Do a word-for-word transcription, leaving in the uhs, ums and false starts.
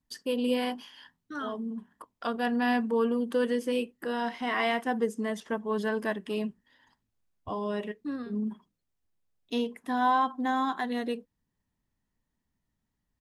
उसके लिए हाँ। अम, अगर मैं बोलूँ तो जैसे एक है आया था बिजनेस प्रपोजल करके, और हम्म। अम, एक था अपना, अरे अरे